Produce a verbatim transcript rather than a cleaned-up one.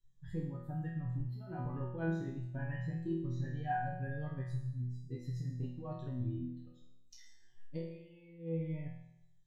GeoWorld no funciona, por lo cual si le disparase aquí pues sería alrededor de sesenta y cuatro milímetros. Eh,